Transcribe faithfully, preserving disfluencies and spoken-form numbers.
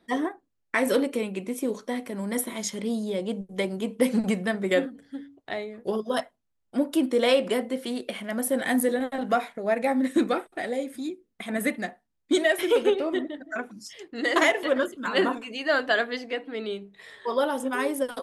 جدها، عايزه اقول لك كانت جدتي واختها كانوا ناس عشريه جدا جدا جدا بجد. ايوه. والله ممكن تلاقي بجد في، احنا مثلا انزل انا البحر وارجع من البحر الاقي فيه احنا زيتنا في ناس انتوا جبتوهم من ما تعرفيش. ناس عارفه ناس من على ناس البحر. جديدة ما تعرفيش جت منين. والله العظيم عايزه